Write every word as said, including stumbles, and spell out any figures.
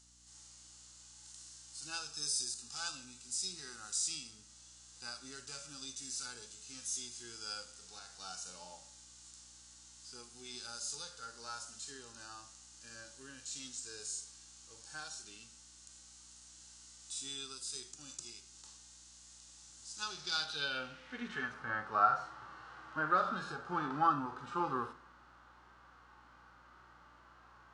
So now that this is compiling, you can see here in our scene that we are definitely two-sided. You can't see through the, the black glass at all. So we uh, select our glass material now, and we're going to change this opacity to, let's say, zero point eight. So now we've got uh, pretty transparent glass. My roughness at zero point one will control the